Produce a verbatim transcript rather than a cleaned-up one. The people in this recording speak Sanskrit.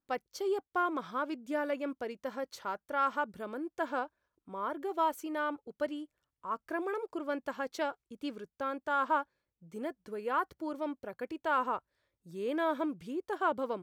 पच्चैयप्पा महाविद्यालयं परितः छात्राः भ्रमन्तः मार्गवासिनाम् उपरि आक्रमणं कुर्वन्तः च इति वृत्तान्ताः दिनद्वयात् पूर्वं प्रकटिताः, येन अहं भीतः अभवम्।